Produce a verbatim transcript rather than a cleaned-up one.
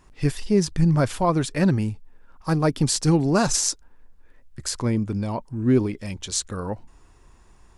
"If he has been my father's enemy, I like him still less," exclaimed the now really anxious girl.